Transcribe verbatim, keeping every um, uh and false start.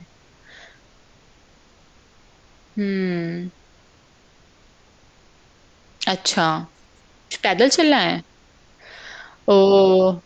हम्म। अच्छा, पैदल चलना है? ओ,